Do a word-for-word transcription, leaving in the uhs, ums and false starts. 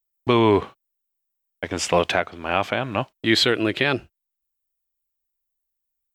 Boo. I can still attack with my offhand, no? You certainly can.